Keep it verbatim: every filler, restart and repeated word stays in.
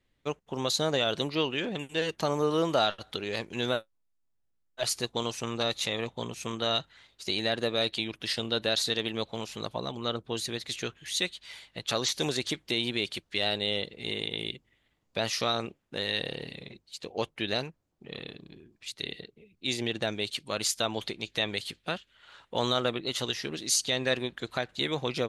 network kurmasına da yardımcı oluyor. Hem de tanınırlığını da arttırıyor. Hem üniversite konusunda, çevre konusunda, işte ileride belki yurt dışında ders verebilme konusunda falan bunların pozitif etkisi çok yüksek. E, çalıştığımız ekip de iyi bir ekip. Yani e, ben şu an e, işte ODTÜ'den e, işte İzmir'den bir ekip var, İstanbul Teknik'ten bir ekip var. Onlarla birlikte çalışıyoruz. İskender Gök Gökalp diye bir hoca